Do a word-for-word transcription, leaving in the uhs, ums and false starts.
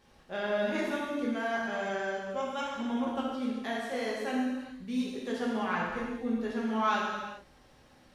هذم كما توضح هم مرتبطين اساسا بالتجمعات. كان تكون تجمعات